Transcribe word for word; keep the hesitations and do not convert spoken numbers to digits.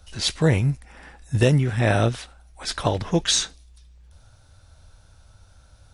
the spring, then you have what's called hooks